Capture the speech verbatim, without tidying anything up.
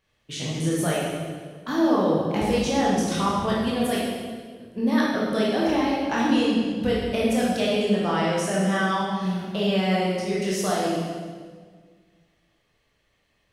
'Cause it's like, "Oh, FHM's top one," you know, it's like, no like, okay, I mean, but ends up getting in the bio somehow, Mhm. and you're just like